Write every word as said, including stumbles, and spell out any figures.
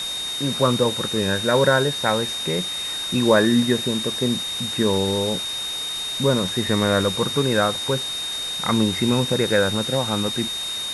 En cuanto a oportunidades laborales, sabes que igual yo siento que yo, bueno, si se me da la oportunidad, pues a mí sí me gustaría quedarme trabajando tipo